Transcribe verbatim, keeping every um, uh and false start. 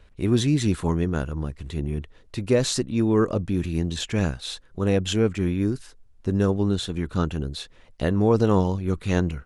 "It was easy for me, madam," I continued, "to guess that you were a beauty in distress, when I observed your youth, the nobleness of your countenance, and more than all, your candor.